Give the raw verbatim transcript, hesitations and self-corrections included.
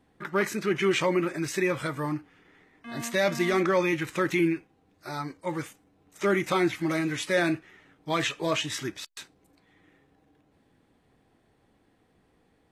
breaks into a Jewish home in, in the city of Hebron and stabs a young girl at the age of thirteen um, over thirty times, from what I understand, while she, while she sleeps.